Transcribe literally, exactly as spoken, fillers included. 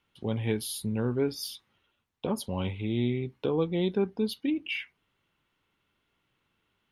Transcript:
When he's nervous, that's why he delegated the speech.